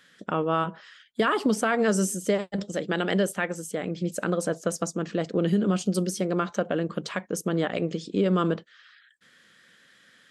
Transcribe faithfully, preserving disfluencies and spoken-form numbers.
Aber ja, ich muss sagen, also es ist sehr interessant. Ich meine, am Ende des Tages ist es ja eigentlich nichts anderes als das, was man vielleicht ohnehin immer schon so ein bisschen gemacht hat, weil in Kontakt ist man ja eigentlich eh immer mit